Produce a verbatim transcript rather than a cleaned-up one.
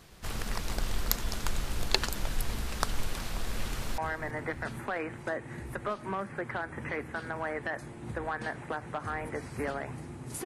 In a different place, but the book mostly concentrates on the way that the one that's left behind is feeling.